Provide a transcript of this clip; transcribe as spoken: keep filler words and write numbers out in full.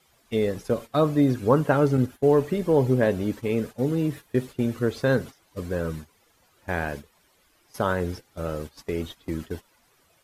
And so of these one thousand four people who had knee pain, only fifteen percent of them had signs of stage two to